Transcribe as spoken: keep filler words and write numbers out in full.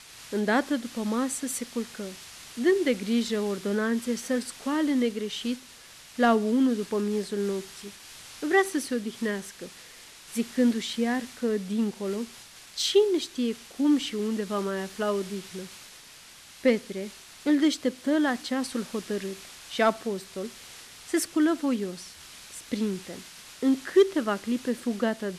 Îndată după masă se culcă, dând de grijă ordonanțe să-l scoale negreșit la unu după miezul nopții. Vrea să se odihnească, zicându-și iar că, dincolo, cine știe cum și unde va mai afla odihnă. Petre îl deșteptă la ceasul hotărât și Apostol se sculă voios, sprinten. În câteva clipe fu gata